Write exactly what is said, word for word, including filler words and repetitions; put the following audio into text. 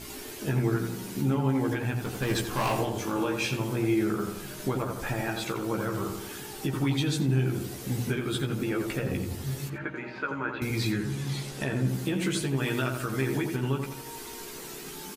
and we're knowing we're going to have to face problems relationally or with our past or whatever, if we just knew that it was going to be okay, it would be so much easier. And interestingly enough for me, we've been looking